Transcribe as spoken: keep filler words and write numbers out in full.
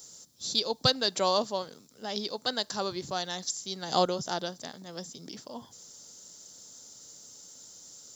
he opened the drawer for like he opened the cupboard before and I've seen like all those others that I've never seen before